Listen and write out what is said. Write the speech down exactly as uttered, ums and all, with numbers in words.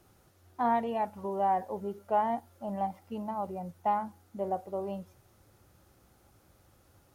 Área rural ubicada en la esquina oriental de la provincia.